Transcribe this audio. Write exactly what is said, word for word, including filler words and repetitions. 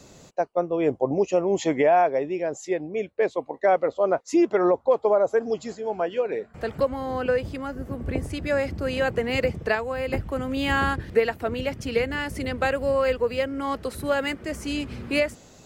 está actuando bien, por mucho anuncio que haga y digan cien mil pesos por cada persona, sí, pero los costos van a ser muchísimo mayores. Tal como lo dijimos desde un principio, esto iba a tener estrago en la economía de las familias chilenas, sin embargo el gobierno tosudamente sí es